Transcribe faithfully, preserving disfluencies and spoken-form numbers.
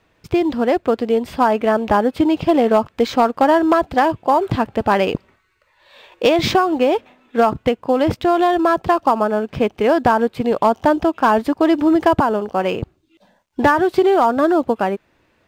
দিন ধরে প্রতিদিন ছয় গ্রাম দারুচিনি খেলে রক্তে শর্করার মাত্রা কম থাকতে পারে। এর সঙ্গে রক্তে কোলেস্টেরলের মাত্রা কমানোর ক্ষেত্রেও দারুচিনি অত্যন্ত কার্যকরী ভূমিকা পালন করে। দারুচিনির অন্যান্য উপকারিতা।